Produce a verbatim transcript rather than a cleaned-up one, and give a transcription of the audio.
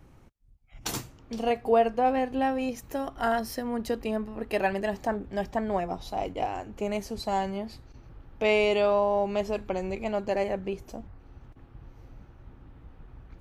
Recuerdo haberla visto hace mucho tiempo porque realmente no es tan, no es tan nueva, o sea, ya tiene sus años, pero me sorprende que no te la hayas visto.